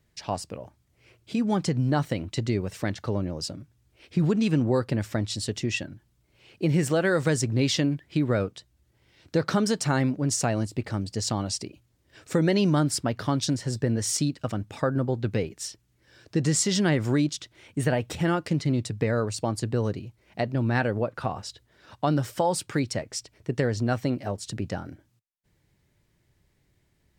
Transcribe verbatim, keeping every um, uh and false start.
hospital. He wanted nothing to do with French colonialism. He wouldn't even work in a French institution. In his letter of resignation, he wrote, "There comes a time when silence becomes dishonesty. For many months, my conscience has been the seat of unpardonable debates. The decision I have reached is that I cannot continue to bear a responsibility, at no matter what cost, on the false pretext that there is nothing else to be done."